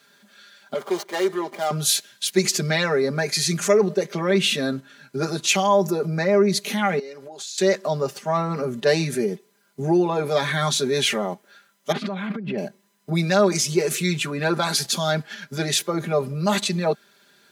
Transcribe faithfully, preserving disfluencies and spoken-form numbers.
Of course, Gabriel comes, speaks to Mary, and makes this incredible declaration that the child that Mary's carrying will sit on the throne of David, rule over the house of Israel. That's not happened yet. We know it's yet future. We know that's a time that is spoken of much in the Old Testament.